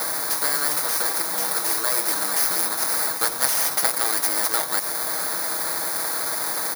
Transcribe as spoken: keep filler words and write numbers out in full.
There may be a circuit board that we made in the machine, but this technology is not ready.